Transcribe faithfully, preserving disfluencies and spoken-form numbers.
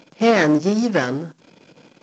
hängiven